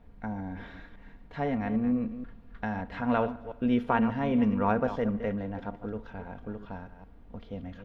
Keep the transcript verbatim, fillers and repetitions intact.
อ่าถ้าอย่างนั้นอ่าทางเรารีฟันให้หนึ่งร้อยเปอร์เซ็นต์เต็มเลยนะครับคุณลูกค้าคุณลูกค้าโอเคไหมครับ